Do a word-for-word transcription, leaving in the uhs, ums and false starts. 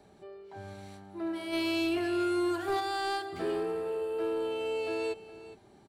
May you have peace.